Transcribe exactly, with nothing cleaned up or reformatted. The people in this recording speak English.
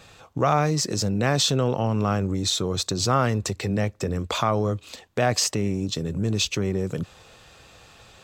Rise is a national online resource designed to connect and empower backstage and administrative and